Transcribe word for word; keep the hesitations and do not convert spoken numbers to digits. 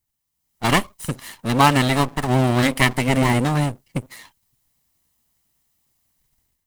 अरे विमान हेलीकॉप्टर वो वही कैटेगरी आई ना भाई।